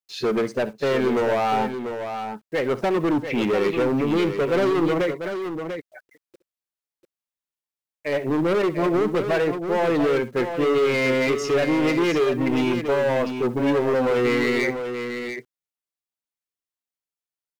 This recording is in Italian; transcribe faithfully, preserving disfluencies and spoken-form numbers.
del cartello a... a... Eh, lo stanno per uccidere, c'è un momento, però io non dovrei... Però io non dovrei... Eh, non dovrei comunque fare spoiler perché se la devi vedere devi un po' scoprirlo e...